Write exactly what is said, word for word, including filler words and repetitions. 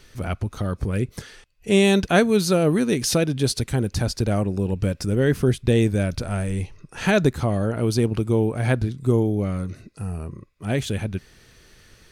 of Apple CarPlay. And I was uh, really excited just to kind of test it out a little bit. The very first day that I had the car, I was able to go, I had to go, uh, um, I actually had to